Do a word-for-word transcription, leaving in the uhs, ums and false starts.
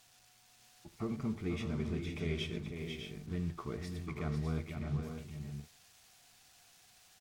Upon completion of his education, Lindquist began working on